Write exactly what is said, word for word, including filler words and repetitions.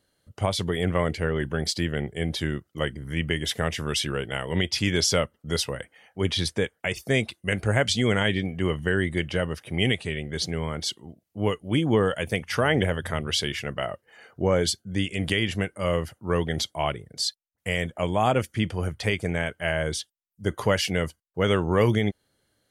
possibly involuntarily bring Stephen into like the biggest controversy right now. Let me tee this up this way, which is that I think, and perhaps you and I didn't do a very good job of communicating this nuance. What we were, I think, trying to have a conversation about was the engagement of Rogan's audience. And a lot of people have taken that as the question of whether Rogan